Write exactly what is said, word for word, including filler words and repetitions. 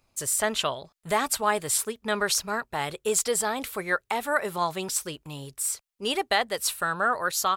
It's essential. That's why the Sleep Number Smart Bed is designed for your ever-evolving sleep needs. Need a bed that's firmer or softer